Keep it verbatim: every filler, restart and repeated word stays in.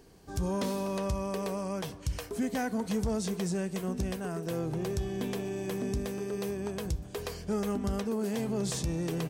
Pode ficar com o que você quiser, que não tem nada a ver. Eu não mando em você,